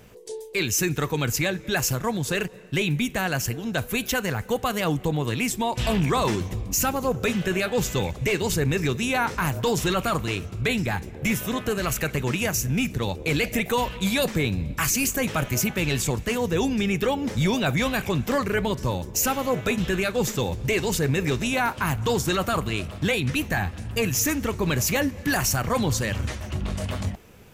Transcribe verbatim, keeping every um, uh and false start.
El Centro Comercial Plaza Romoser le invita a la segunda fecha de la Copa de Automodelismo On-Road. Sábado veinte de agosto, de doce de mediodía a dos de la tarde. Venga, disfrute de las categorías Nitro, Eléctrico y Open. Asista y participe en el sorteo de un Minitron y un avión a control remoto. Sábado veinte de agosto, de doce de mediodía a dos de la tarde. Le invita el Centro Comercial Plaza Romoser.